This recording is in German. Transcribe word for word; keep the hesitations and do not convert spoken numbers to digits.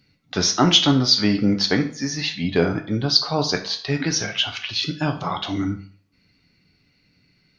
Des Anstandes wegen zwängt sie sich wieder in das Korsett der gesellschaftlichen Erwartungen.